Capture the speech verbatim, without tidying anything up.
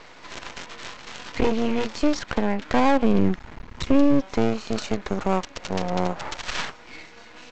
Переведи с комментарием три тысячи дураков.